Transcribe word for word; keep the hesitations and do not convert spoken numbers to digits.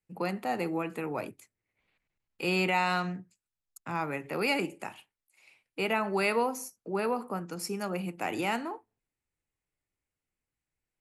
cincuenta de Walter White. Era, a ver, te voy a dictar. Eran huevos, huevos con tocino vegetariano,